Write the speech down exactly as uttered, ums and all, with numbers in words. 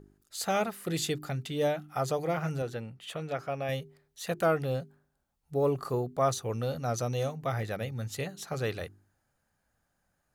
Serve-receive खान्थिया आजावग्रा हान्जाजों थिसनजाखानाय सेटारनो बलखौ पास हरनो नाजानायाव बाहायजानाय मोनसे साजायलाय।